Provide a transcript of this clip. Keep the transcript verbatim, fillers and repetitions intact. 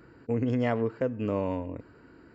У меня выходной.